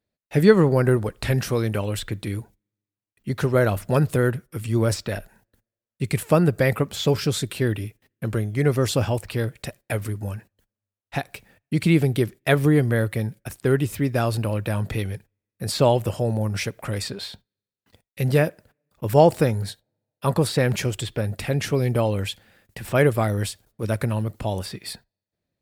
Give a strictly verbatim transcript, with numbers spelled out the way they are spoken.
Have you ever wondered what ten trillion dollars could do? You could write off one-third of U S debt. You could fund the bankrupt Social Security and bring universal health care to everyone. Heck, you could even give every American a thirty-three thousand dollars down payment and solve the home ownership crisis. And yet, of all things, Uncle Sam chose to spend ten trillion dollars to fight a virus with economic policies.